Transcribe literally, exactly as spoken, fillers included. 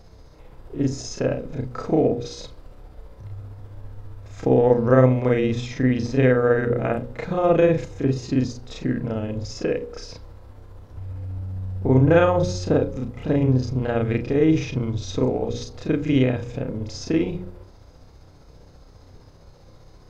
is set the course for runway three zero at Cardiff. This is two nine six. We'll now set the plane's navigation source to the F M C.